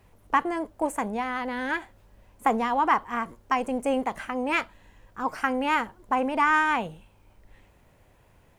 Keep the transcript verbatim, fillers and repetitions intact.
แป๊บนึงกูสัญญานะสัญญาว่าแบบอ่ะไปจริงๆแต่ครั้งเนี้ยเอาครั้งเนี้ยไปไม่ได้